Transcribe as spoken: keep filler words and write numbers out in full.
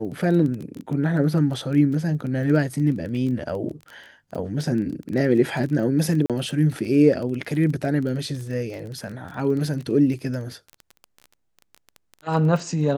وفعلا كنا احنا مثلا مشهورين، مثلا كنا هنبقى عايزين نبقى مين، او او مثلا نعمل ايه في حياتنا، او مثلا نبقى مشهورين في ايه، او الكارير بتاعنا يبقى ماشي ازاي. يعني مثلا حاول مثلا تقول لي كده مثلا. أنا عن نفسي